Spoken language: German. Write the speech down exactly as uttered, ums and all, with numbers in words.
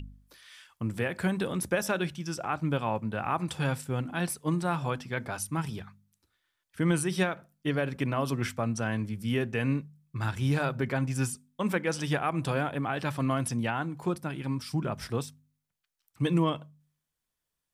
Und wer könnte uns besser durch dieses atemberaubende Abenteuer führen als unser heutiger Gast Maria? Ich bin mir sicher, ihr werdet genauso gespannt sein wie wir, denn Maria begann dieses unvergessliche Abenteuer im Alter von neunzehn Jahren, kurz nach ihrem Schulabschluss. Mit nur